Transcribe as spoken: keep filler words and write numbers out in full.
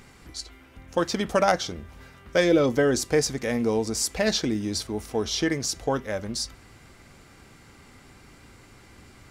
For T V production, they allow very specific angles, especially useful for shooting sport events,